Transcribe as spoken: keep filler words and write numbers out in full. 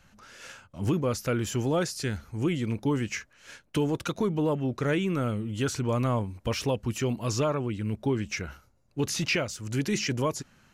вы бы остались у власти, вы, Янукович, то вот какой была бы Украина, если бы она пошла путем Азарова, Януковича? Вот сейчас, в две тысячи двадцать